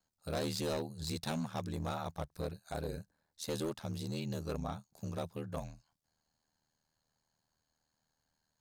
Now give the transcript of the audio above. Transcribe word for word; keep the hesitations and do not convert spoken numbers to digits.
रायजोआव जिथाम हाब्लिमा आफादफोर आरो सेजौ थामजिनै नोगोरमा खुंग्राफोर दं।